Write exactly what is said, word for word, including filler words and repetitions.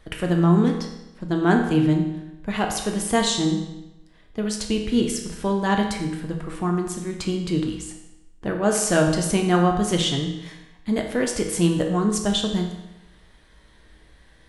But for the moment, for the month even, perhaps for the session, there was to be peace with full latitude for the performance of routine duties. There was, so to say, no opposition, and at first it seemed that one special bench